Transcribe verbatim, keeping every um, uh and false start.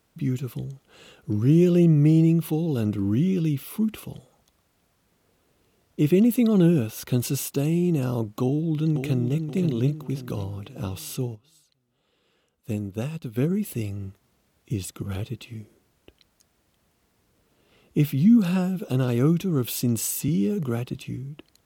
beautiful, really meaningful, and really fruitful. If anything on earth can sustain our golden, golden connecting link with God, our source, then that very thing is gratitude. If you have an iota of sincere gratitude,